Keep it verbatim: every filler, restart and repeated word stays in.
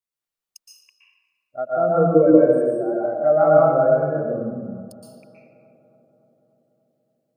Tata gbogbo ele sisa ɖaka la me le